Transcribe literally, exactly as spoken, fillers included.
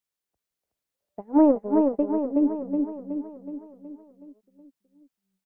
Самые лучшие